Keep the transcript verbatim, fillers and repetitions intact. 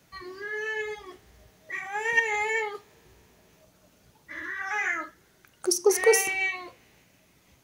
Kus kus kus.